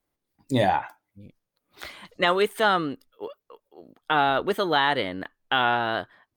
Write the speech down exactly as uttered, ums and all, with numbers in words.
Yeah. Now with um, uh, with Aladdin, uh